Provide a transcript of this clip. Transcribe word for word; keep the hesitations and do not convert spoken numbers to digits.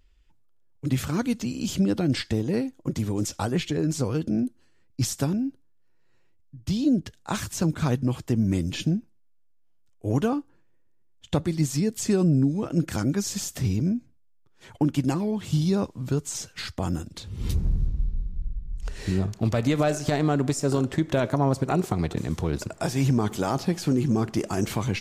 Und die Frage, die ich mir dann stelle und die wir uns alle stellen sollten, ist dann, dient Achtsamkeit noch dem Menschen oder stabilisiert sie nur ein krankes System? Und genau hier wird's spannend. Ja. Und bei dir weiß ich ja immer, du bist ja so ein Typ, da kann man was mit anfangen mit den Impulsen. Also ich mag Klartext und ich mag die einfache